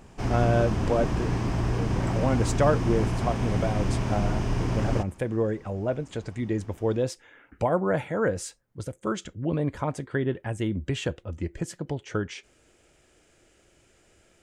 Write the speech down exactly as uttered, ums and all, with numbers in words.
Uh, but I wanted to start with talking about uh, what happened on February eleventh, just a few days before this. Barbara Harris was the first woman consecrated as a bishop of the Episcopal Church